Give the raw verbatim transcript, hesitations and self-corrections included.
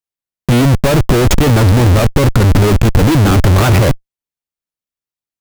Team پر coach کے نظم و ضبط اور کنٹرول کی کمی ناگوار ہے۔